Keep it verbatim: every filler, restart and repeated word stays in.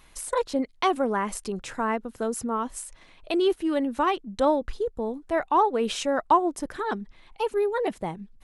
Such an everlasting tribe of those moths, and if you invite dull people, they're always sure all to come, every one of them.